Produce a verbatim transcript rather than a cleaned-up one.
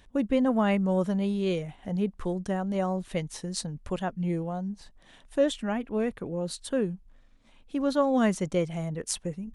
We'd been away more than a year, and he'd pulled down the old fences and put up new ones. First-rate work it was, too. He was always a dead hand at splitting.